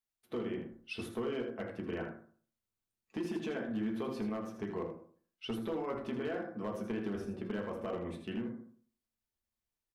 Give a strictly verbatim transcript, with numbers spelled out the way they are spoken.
Истории. шестое октября. тысяча девятьсот семнадцатый год. шестого октября, двадцать третьего сентября по старому стилю,